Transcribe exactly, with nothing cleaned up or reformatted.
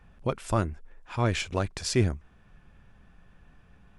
What fun! How I should like to see him."